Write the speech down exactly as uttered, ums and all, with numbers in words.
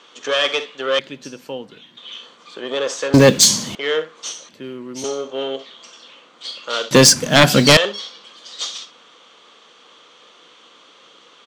drag it directly to the folder. So we're going to send it here to removable uh, disk F again.